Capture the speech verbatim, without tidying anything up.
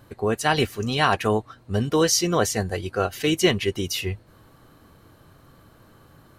美国加利福尼亚州门多西诺县的一个非建制地区。